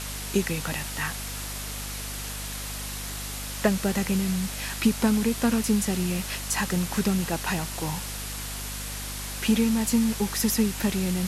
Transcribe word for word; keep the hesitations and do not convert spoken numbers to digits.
이글거렸다. 땅바닥에는 빗방울이 떨어진 자리에 작은 구덩이가 파였고 비를 맞은 옥수수 이파리에는